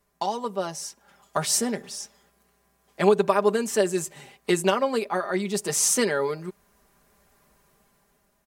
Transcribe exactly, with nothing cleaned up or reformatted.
All of us are sinners. And what the Bible then says is, is not only are, are you just a sinner, when